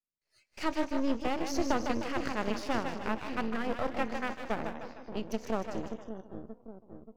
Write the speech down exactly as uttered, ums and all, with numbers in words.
Cafodd nifer o swyddogion carchar eu lladd a rhannau o'r garchardai eu difrodi.